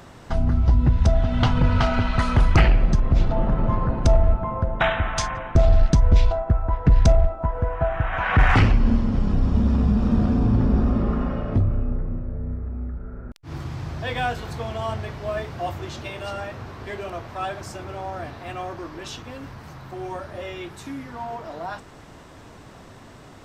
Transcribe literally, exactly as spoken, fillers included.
Hey guys, what's going on? Nick White, Off Leash Canine, here doing a private seminar in Ann Arbor, Michigan for a two-year-old Alaskan